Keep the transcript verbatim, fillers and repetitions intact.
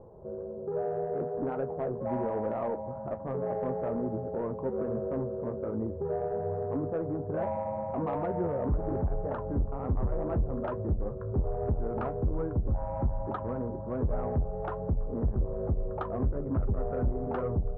It's not a type video without a phone needy or incorporating some phone needs. I'm gonna try to get into that. I'm, I might do it. I'm gonna do it at the same time. I might, I might come back to it, bro. Because afterwards, it's running, it's running down. And I'm gonna try to get my phone needy though.